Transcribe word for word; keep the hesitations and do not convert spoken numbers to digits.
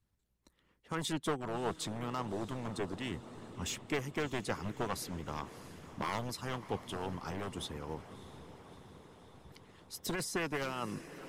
현실적으로 직면한 모든 문제들이 쉽게 해결되지 않을 것 같습니다. 마음 사용법 좀 알려주세요. 스트레스에 대한